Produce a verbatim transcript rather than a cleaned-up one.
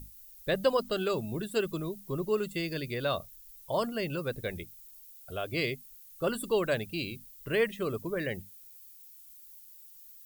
పెద్ద మొత్తంలో ముడిసరుకును కొనుగోలు చేయగలిగేలా ఆన్లైన్లో వెతకండి, అలాగే కలుసుకోవడానికి ట్రేడ్ షోలకు వెళ్ళండి.